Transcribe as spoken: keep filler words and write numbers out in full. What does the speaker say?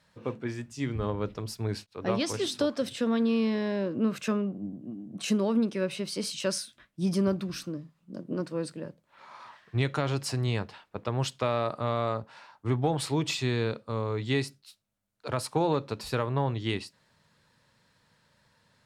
по позитивного в этом смысле. А да, есть ли что-то, в чем они, ну, в чем чиновники вообще все сейчас единодушны, на, на твой взгляд? Мне кажется, нет. Потому что э, в любом случае э, есть раскол, этот все равно он есть.